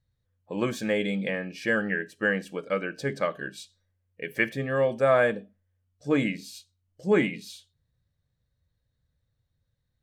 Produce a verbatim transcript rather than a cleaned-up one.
hallucinating and sharing your experience with other TikTokers. A fifteen-year-old died. Please, please.